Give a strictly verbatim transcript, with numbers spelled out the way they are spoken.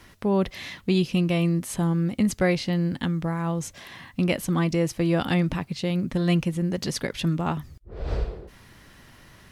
board where you can gain some inspiration and browse and get some ideas for your own packaging. The link is in the description bar.